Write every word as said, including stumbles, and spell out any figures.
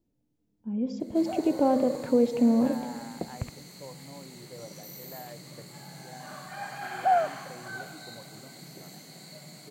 Are you supposed to be part of Christian Light? Hay contorno y de verdad que la experiencia ha sido increíble y como tú lo mencionas,